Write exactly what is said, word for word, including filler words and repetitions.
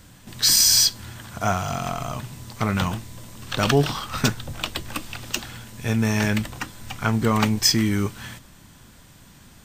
uh, I don't know, double. And then I'm going to